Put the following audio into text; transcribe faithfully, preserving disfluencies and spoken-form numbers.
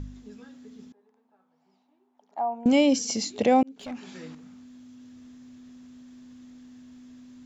а у меня есть сестренки